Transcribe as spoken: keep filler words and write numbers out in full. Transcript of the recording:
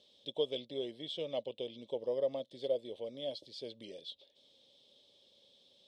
Δικό δελτίο ειδήσεων από το ελληνικό πρόγραμμα της ραδιοφωνίας της Ες Μπι Ες.